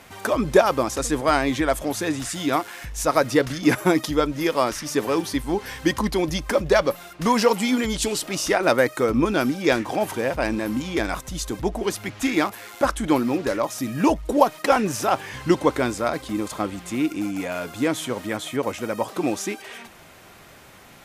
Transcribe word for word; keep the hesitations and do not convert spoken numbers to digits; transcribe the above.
Comme d'hab, hein, ça c'est vrai, hein, j'ai la française ici, hein, Sarah Diaby, hein, qui va me dire hein, si c'est vrai ou c'est faux. Mais écoute, on dit comme d'hab. Mais aujourd'hui, une émission spéciale avec euh, mon ami, un grand frère, un ami, un artiste beaucoup respecté hein, partout dans le monde. Alors c'est Lokwakanza, Lokwakanza qui est notre invité. Et euh, bien sûr, bien sûr, je vais d'abord commencer